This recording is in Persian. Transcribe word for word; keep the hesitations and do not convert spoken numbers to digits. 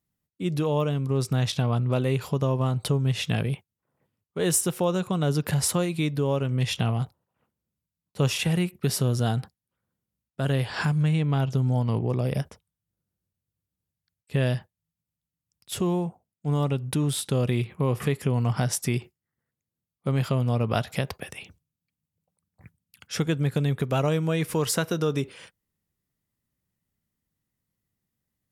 این دعا رو امروز نشنون ولی ای خداوند تو میشنوی و استفاده کن از اون کسایی که این دعا رو میشنون تا شریک بسازن برای همه مردمان و ولایت که تو اونا رو دوست داری و فکر اونا هستی و میخوای اونا رو برکت بدی. شکرت میکنیم که برای ما این فرصت دادی